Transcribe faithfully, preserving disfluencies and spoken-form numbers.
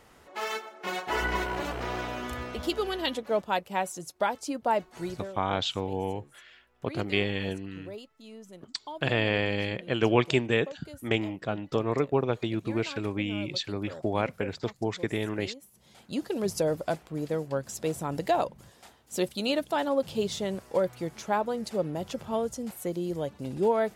The Keep It one hundred Girl podcast is brought to you by Breather. Sofás o, o también eh, el de Walking Dead me encantó. No recuerdo a qué youtuber se lo vi se lo vi jugar, pero estos juegos que tienen una historia. You can reserve a Breather workspace on the go. So if you need a final location or if you're traveling to a metropolitan city like New York,